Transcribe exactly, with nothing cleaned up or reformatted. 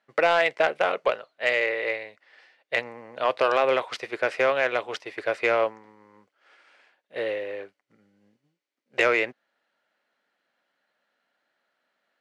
Prime, tal, tal. Bueno, eh, en otro lado la justificación es la justificación eh, de hoy en día.